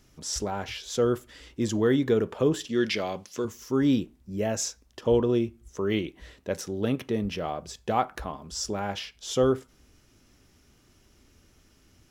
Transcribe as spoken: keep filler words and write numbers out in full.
slash surf is where you go to post your job for free. Yes, totally free. That's linkedin jobs dot com slash surf.